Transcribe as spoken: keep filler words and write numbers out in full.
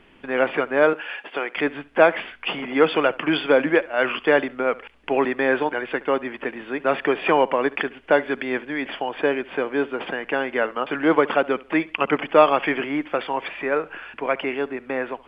générationnel, c'est un crédit de taxe qu'il y a sur la plus-value ajoutée à l'immeuble pour les maisons dans les secteurs dévitalisés. Dans ce cas-ci, on va parler de crédit de taxe de bienvenue et de foncière et de services de cinq ans également. Celui-là va être adopté un peu plus tard en février de façon officielle pour acquérir des maisons.